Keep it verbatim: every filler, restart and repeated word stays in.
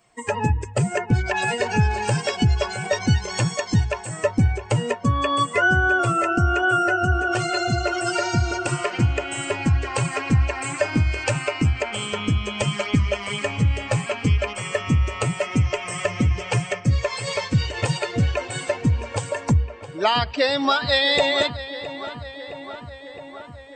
लाखे में एक